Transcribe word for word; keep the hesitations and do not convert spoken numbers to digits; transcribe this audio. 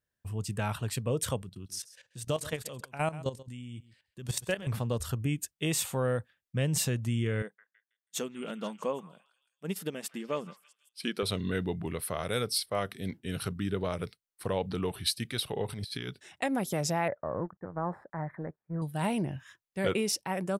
bijvoorbeeld je dagelijkse boodschappen doet. Dus dat geeft ook aan dat die, de bestemming van dat gebied is voor mensen die er zo nu en dan komen. Maar niet voor de mensen die er wonen. Zie het als een meubelboulevard. Hè? Dat is vaak in, in gebieden waar het vooral op de logistiek is georganiseerd. En wat jij zei ook, er was eigenlijk heel weinig. Er het, is, dat,